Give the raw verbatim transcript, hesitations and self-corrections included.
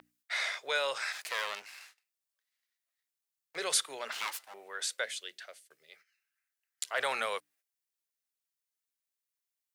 Well, Carolyn, middle school and high school were especially tough for me. I don't know if